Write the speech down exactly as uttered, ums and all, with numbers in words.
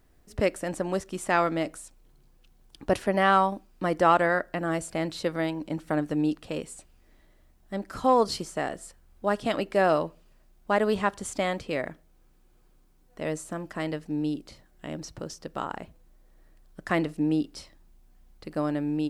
picks and some whiskey sour mix. But for now, my daughter and I stand shivering in front of the meat case. I'm cold, she says. Why can't we go? Why do we have to stand here? There is some kind of meat I am supposed to buy. A kind of meat to go in a meat